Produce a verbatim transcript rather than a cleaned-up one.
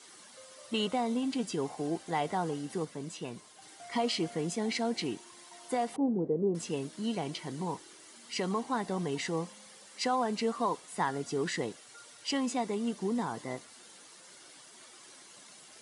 李旦拎着酒壶来到了一座坟前，开始焚香烧纸，在父母的面前依然沉默，什么话都没说。烧完之后洒了酒水，剩下的一股脑的